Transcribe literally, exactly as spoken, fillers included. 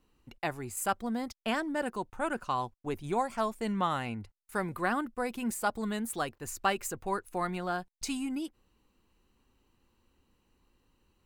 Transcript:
Every supplement and medical protocol with your health in mind. From groundbreaking supplements like the Spike Support Formula to unique